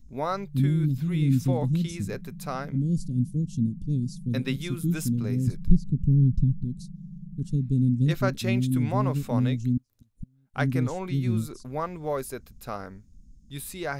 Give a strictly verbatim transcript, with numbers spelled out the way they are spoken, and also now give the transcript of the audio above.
one, two, three, four keys at a time, most unfortunate place for and they use displays it. Tactics, which had been if I change to monophonic, I can only use one voice at a time. You see, I